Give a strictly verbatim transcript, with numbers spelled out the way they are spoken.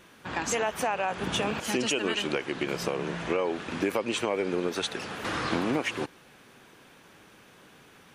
Acasă. De la țară aducem. Sincer, nu știu dacă e bine sau nu. Vreau, de fapt, nici nu avem de unde să știm. Nu știu.